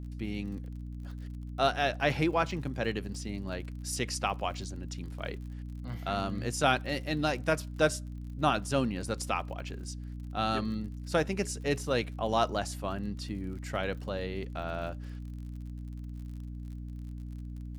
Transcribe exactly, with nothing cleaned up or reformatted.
being. Uh, I, I hate watching competitive and seeing like six stopwatches in a team fight. Mm-hmm. Um, it's not, and, and like that's that's not Zhonya's. That's stopwatches. Um, yep. So I think it's it's like a lot less fun to try to play. Uh,